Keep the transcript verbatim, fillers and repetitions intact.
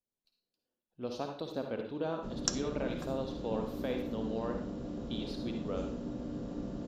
Los actos de apertura estuvieron realizados por Faith No More y Skid Row.